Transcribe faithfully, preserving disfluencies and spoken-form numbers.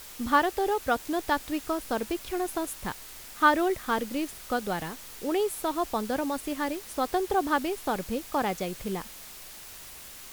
ଭାରତର ପ୍ରତ୍ନତାତ୍ତ୍ୱିକ ସର୍ବେକ୍ଷଣ ସଂସ୍ଥା ହାରୋଲ୍ଡ ହାରଗ୍ରିଭ୍ସଙ୍କ ଦ୍ୱାରା ଉଣେଇଶ ଶହ ପନ୍ଦର ମସିହାରେ ସ୍ୱତନ୍ତ୍ର ଭାବେ ସର୍ଭେ କରାଯାଇଥିଲା ।